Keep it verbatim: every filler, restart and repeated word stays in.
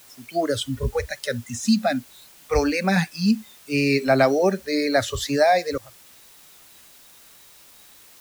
futuras, son propuestas que anticipan problemas y eh, la labor de la sociedad y de los